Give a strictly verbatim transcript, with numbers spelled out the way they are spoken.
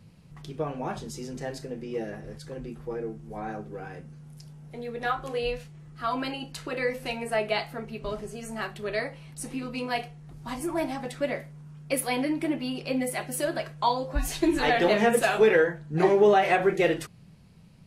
Keep on watching. Season ten is going to be a, it's going to be quite a wild ride. And you would not believe how many Twitter things I get from people, because he doesn't have Twitter, so people being like, why doesn't Landon have a Twitter? Is Landon going to be in this episode? Like, all questions about him. I don't him, have a so. Twitter, nor will I ever get a Twitter.